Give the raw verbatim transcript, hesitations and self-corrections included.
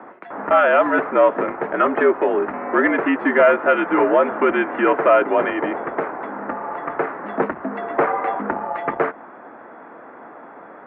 Hi, I'm Rhys Nelson, and I'm Joe Foley. We're going to teach you guys how to do a one-footed heel side one eighty.